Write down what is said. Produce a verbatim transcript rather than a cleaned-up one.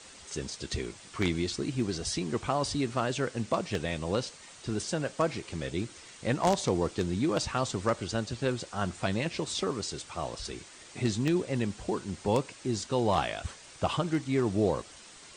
Institute. Previously, he was a senior policy advisor and budget analyst to the Senate Budget Committee and also worked in the U S House of Representatives on financial services policy. His new and important book is Goliath, The Hundred-Year War,